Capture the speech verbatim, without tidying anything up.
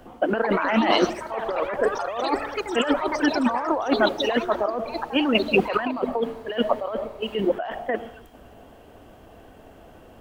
تستمر معانا درجات الحراره خلال فتره النهار، وايضا خلال فترات الليل، ويمكن كمان ملحوظ خلال فترات الليل المتاخر